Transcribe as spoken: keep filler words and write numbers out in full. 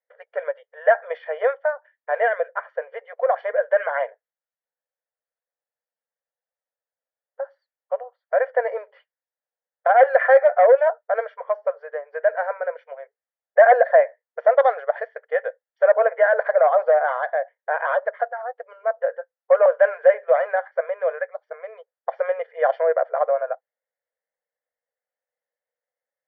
الكلمه دي لا مش هينفع، هنعمل احسن فيديو كول عشان يبقى زدان معانا. بس خلاص عرفت انا قيمتي. اقل حاجه اقولها انا مش محصل زيدان، زيدان اهم انا مش مهم، ده اقل حاجه. بس انا طبعا مش بحس بكده، بس انا بقولك دي اقل حاجه. لو عاوز اعاتب حد هعاتب من المبدا ده، اقول له زيدان زايد له عين احسن مني ولا رجل احسن مني. احسن مني في ايه؟ عشان هو يبقى في القعده وانا لا.